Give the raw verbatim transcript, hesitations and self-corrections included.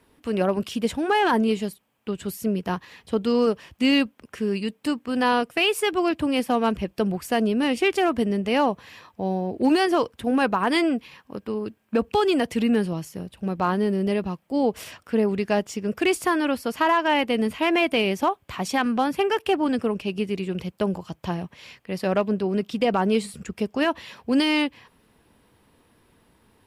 분 여러분 기대 정말 많이 해주셔도 좋습니다. 저도 늘 그 유튜브나 페이스북을 통해서만 뵙던 목사님을 실제로 뵀는데요. 어, 오면서 정말 많은 어, 또 몇 번이나 들으면서 왔어요. 정말 많은 은혜를 받고 그래 우리가 지금 크리스찬으로서 살아가야 되는 삶에 대해서 다시 한번 생각해보는 그런 계기들이 좀 됐던 것 같아요. 그래서 여러분도 오늘 기대 많이 해주셨으면 좋겠고요. 오늘